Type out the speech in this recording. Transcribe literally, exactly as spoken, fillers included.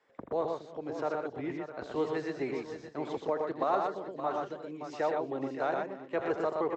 Após começar a cobrir as suas residências. É um suporte básico, uma ajuda inicial humanitária que é prestado por